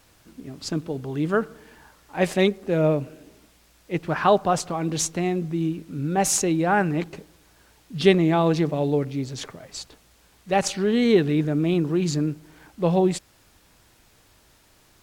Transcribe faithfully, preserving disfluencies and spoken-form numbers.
you know, simple believer, I think the, it will help us to understand the messianic genealogy of our Lord Jesus Christ. That's really the main reason the Holy Spirit